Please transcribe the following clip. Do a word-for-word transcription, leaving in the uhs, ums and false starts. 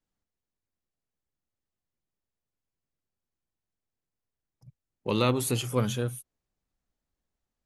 والله بص اشوف، انا شايف